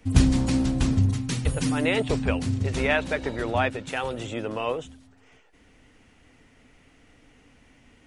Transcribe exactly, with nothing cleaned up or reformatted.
If the financial pillar is the aspect of your life that challenges you the most,